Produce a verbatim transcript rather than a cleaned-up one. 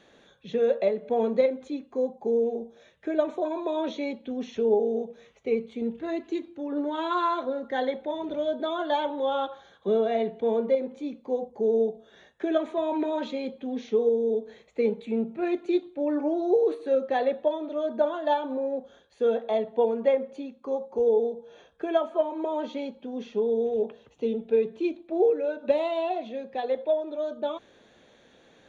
Je, elle pondait un petit coco, que l'enfant mangeait tout chaud. C'était une petite poule noire qu'allait pondre dans l'armoire. Elle pondait un petit coco, que l'enfant mangeait tout chaud. C'était une petite poule rousse qu'allait pondre dans la mousse. Elle pondait un petit coco, que l'enfant mangeait tout chaud. C'était une petite poule beige qu'allait pondre dans